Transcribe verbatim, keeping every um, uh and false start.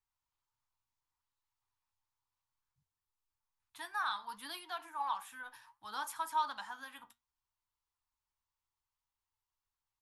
真的，我觉得遇到这种老师，我都要悄悄的把他的这个